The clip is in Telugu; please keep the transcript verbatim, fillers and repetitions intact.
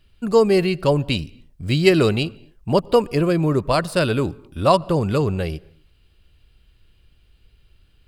మాంట్గోమెరీ కౌంటీ, విఏలోని మొత్తం ఇరవై మూడు పాఠశాలలు లాక్డౌన్లో ఉన్నాయి.